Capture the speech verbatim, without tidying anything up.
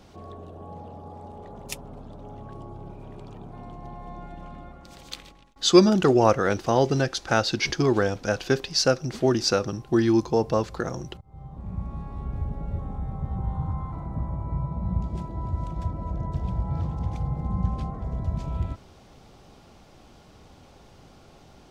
Swim underwater and follow the next passage to a ramp at fifty-seven forty-seven, where you will go above ground.